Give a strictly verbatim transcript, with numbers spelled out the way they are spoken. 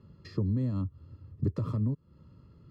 שומע בתחנות